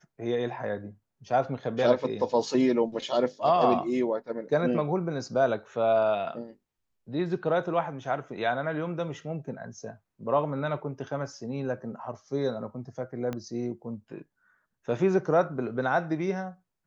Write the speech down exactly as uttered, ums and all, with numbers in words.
هي ايه الحياه دي، مش عارف مش مخبيه لك عارف ايه. التفاصيل ومش عارف هتقابل اه ايه وهتعمل كانت ايه. مجهول بالنسبه لك، فدي ذكريات الواحد مش عارف. يعني انا اليوم ده مش ممكن انساه، برغم ان انا كنت خمس سنين، لكن حرفيا انا كنت فاكر لابس ايه وكنت. ففي ذكريات بن- بنعدي بيها